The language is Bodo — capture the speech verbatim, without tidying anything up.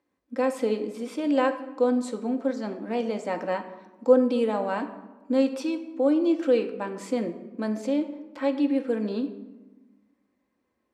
गासै जिसे लाख ग'न्ड सुबुंफोरजों रायज्लायजाग्रा ग'न्डी रावआ नैथि बयनिख्रुइ बांसिन मोनसे थागिबिफोरनि